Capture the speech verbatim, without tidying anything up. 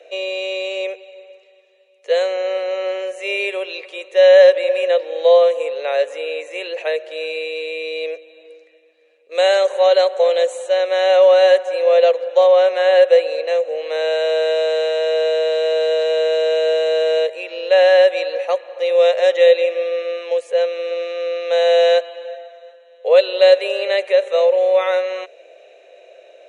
تنزيل الكتاب من الله العزيز الحكيم ما خلقنا السماوات والأرض وما بينهما إلا بالحق وأجل مسمى والذين كفروا عن